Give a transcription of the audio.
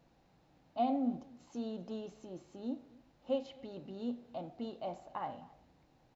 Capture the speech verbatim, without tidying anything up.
N C D C C, H P B and P S I.